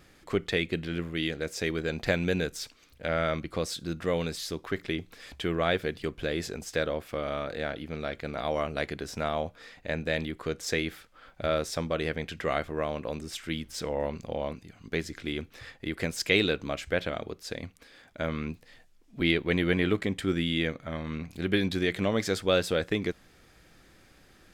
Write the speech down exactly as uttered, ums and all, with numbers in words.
could take a delivery, let's say within ten minutes, um, because the drone is so quickly to arrive at your place instead of uh, yeah even like an hour like it is now, and then you could save uh, somebody having to drive around on the streets, or or basically you can scale it much better, I would say. Um, we when you when you look into the um, a little bit into the economics as well, so I think it